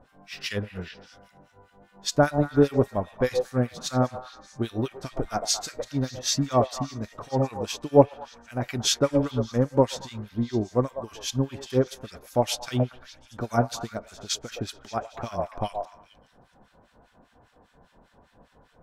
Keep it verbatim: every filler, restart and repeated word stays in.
Shiners. Standing there with my best friend Sam, we looked up at that sixteen inch C R T in the corner of the store, and I can still remember seeing Rio run up those snowy steps for the first time, glancing at the suspicious black car parked.